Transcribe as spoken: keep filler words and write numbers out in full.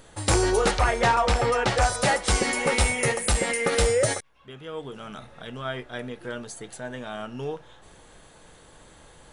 Baby, what's going on now? I know I, I make real mistakes and I think I know